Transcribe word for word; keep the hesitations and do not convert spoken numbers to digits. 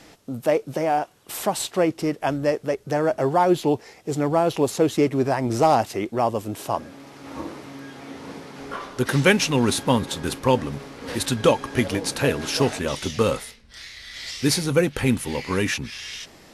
they, they are frustrated, and they, they, their arousal is an arousal associated with anxiety rather than fun. The conventional response to this problem is to dock Piglet's tail shortly after birth. This is a very painful operation.